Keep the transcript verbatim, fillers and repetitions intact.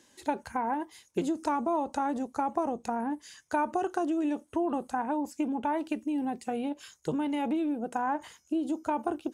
रखा है कि जो तांबा होता है, जो कॉपर होता है, कॉपर का जो इलेक्ट्रोड होता है उसकी मोटाई कितनी होना चाहिए। तो मैंने अभी भी बताया कि जो कॉपर की